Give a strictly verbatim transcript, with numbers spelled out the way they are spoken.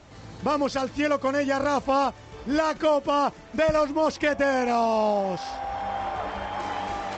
Vamos al cielo con ella, Rafa, la Copa de los Mosqueteros.